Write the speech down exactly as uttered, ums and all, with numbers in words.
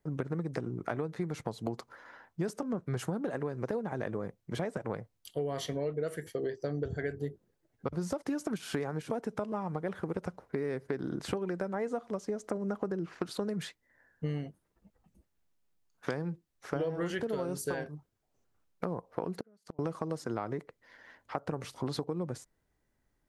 البرنامج ده الالوان فيه مش مظبوطه. يا اسطى م- مش مهم الالوان، ما تقول على الالوان، مش عايز الوان. هو عشان هو جرافيك فبيهتم بالحاجات دي. ما بالظبط يا اسطى، مش يعني مش وقت تطلع مجال خبرتك في في الشغل ده، انا عايز اخلص يا اسطى وناخد الفلوس ونمشي. امم. فاهم؟ اللي هو فقلت بروجكت له يا اسطى وهنساه. والله. اه، فقلت له يا اسطى والله خلص اللي عليك، حتى لو مش هتخلصه كله، بس